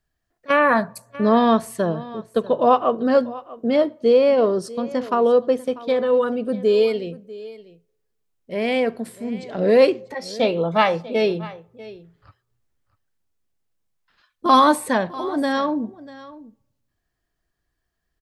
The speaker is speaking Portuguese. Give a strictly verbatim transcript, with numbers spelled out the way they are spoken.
Ah, nossa, eu tô com- ó, ó, meu, meu Deus, quando você falou, eu pensei que era o amigo dele. É, eu confundi. Eita, Sheila, vai, e aí? Nossa, como não?